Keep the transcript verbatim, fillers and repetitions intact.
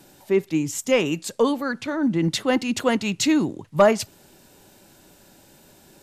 fifty states overturned in twenty twenty-two. Vice